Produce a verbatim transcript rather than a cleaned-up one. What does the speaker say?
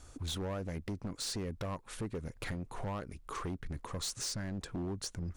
was why they did not see a dark figure that came quietly creeping across the sand towards them.